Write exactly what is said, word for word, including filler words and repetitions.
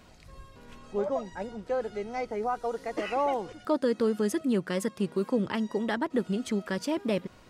Cuối cùng anh cũng chơi được đến ngay thấy Hoa câu được cái tẹt rồi. Câu tới tối với rất nhiều cái giật thì cuối cùng anh cũng đã bắt được những chú cá chép đẹp.